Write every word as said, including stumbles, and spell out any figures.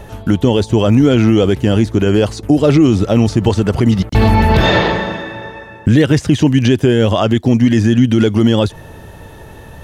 Le temps restera nuageux avec un risque d'averse orageuse annoncé pour cet après-midi. Les restrictions budgétaires avaient conduit les élus de l'agglomération